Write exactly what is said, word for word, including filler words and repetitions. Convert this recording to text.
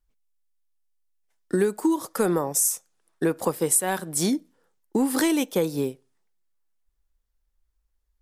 Le cours commence. Le professeur dit « Ouvrez les cahiers ».